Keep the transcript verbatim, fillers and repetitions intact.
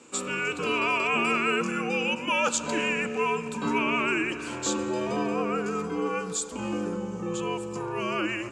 Stay time, you must keep on trying. Silence times of crying.